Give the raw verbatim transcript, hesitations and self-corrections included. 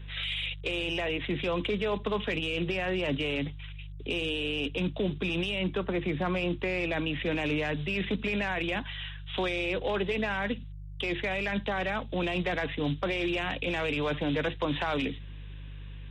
Eh, la decisión que yo proferí el día de ayer, eh, en cumplimiento precisamente de la misionalidad disciplinaria, fue ordenar que se adelantara una indagación previa en averiguación de responsables.